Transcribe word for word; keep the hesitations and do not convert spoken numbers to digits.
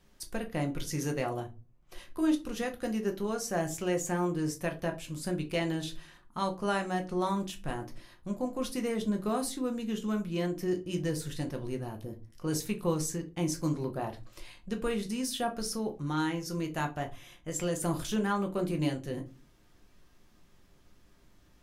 para quem precisa dela. Com este projeto candidatou-se à seleção de startups moçambicanas ao Climate Launchpad, um concurso de ideias de negócio amigas do ambiente e da sustentabilidade. Classificou-se em segundo lugar. Depois disso já passou mais uma etapa, a seleção regional no continente.